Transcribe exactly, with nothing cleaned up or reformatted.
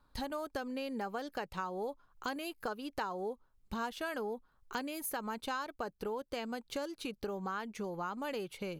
લેખનો તમને નવલકથાઓ અને કવિતાઓ, ભાષણો અને સમાચારપત્રો તેમજ ચલચિત્રોમાં જોવા મળે છે.